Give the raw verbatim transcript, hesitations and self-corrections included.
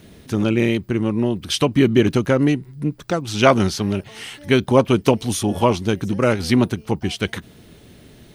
Нали, примерно, що пия бири? Той казва, ми, как жаден съм. Нали. Когато е топло, се охлажда, като добре, зимата какво пиеш?